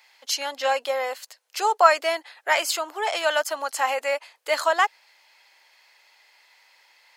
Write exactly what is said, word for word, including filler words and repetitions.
چیان جا گرفت. جو بایدن رئیس جمهور ایالات متحده دخالت